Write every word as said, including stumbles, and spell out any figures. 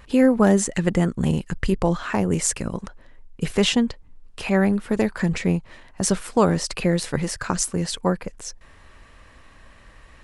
Here was evidently a people highly skilled, efficient, caring for their country as a florist cares for his costliest orchids.